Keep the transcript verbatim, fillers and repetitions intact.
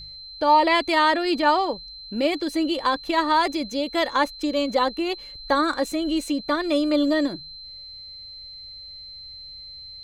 तौले त्यार होई जाओ! में तुसें गी आखेआ हा जे जेकर अस चिरें जाग्गे तां असें गी सीटां नेईं मिलङन।